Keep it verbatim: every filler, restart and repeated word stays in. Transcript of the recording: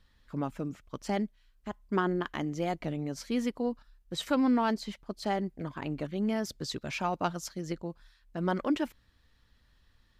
Komma fünf Prozent hat man ein sehr geringes Risiko, bis fünfundneunzig Prozent noch ein geringes bis überschaubares Risiko. Wenn man unter